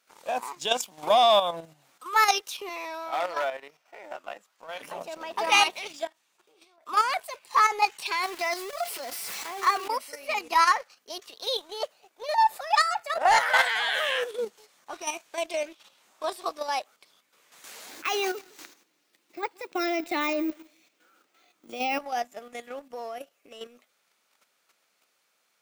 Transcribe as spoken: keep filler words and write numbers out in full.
That's just wrong. My turn. Alrighty. Hey, that nice bright. Okay. Once upon a time, there's Rufus. Um, Rufus the dog used to eat me. Okay, my turn. Let's hold the light. I do. Once upon a time, there was a little boy named